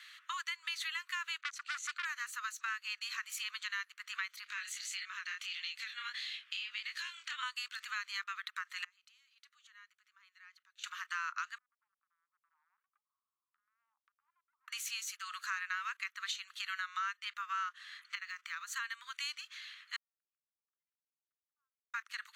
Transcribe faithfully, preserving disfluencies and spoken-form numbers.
ඔව් දැන් මේ ශ්‍රී ලංකාවේ සිකුරාදා සවස් භාගයේදී හදිසියෙම ජනාධිපති මෛත්‍රීපාල සිරිසේන මහතා තීරණය කරනවා ඒ වෙනකන් තමාගේ ප්‍රතිවාදියා බවට පත් වෙලා හිටිය හිටපු ජනාධිපති මහින්ද රාජපක්ෂ මහතා අග හදිසියේ සිදුවුණු කාරණාවක් අත් වශයෙන්ම කියනවා නම් මාධ්‍ය පවා දැනගත්තේ අවසාන මොහොතේදී පත් කරපු